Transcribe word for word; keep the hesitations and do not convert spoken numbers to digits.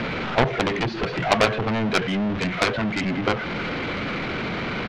Auffällig ist, dass die Arbeiterinnen der Bienen den Faltern gegenüber